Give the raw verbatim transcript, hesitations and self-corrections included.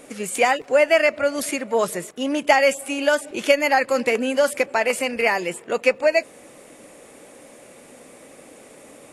artificial puede reproducir voces, imitar estilos y generar contenidos que parecen reales, lo que puede